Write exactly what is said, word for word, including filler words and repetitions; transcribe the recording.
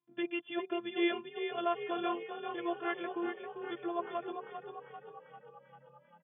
తెగించి ఒక విజయం అలాస్కాలో డెమోక్రాట్లకు విప్లవకారులు